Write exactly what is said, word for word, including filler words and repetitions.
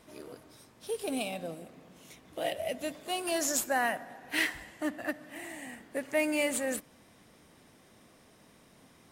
He can handle it. But the thing is, is that, the thing is, is